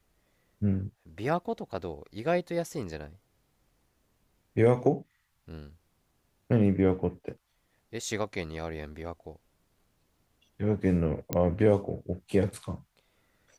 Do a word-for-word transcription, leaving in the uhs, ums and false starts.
うん。琵琶湖とかどう？意外と安いんじゃない？琵琶湖。うん。何琵琶湖って。え、滋賀県にあるやん、琵琶湖。滋賀県の、あ、琵琶湖、大きいやつか。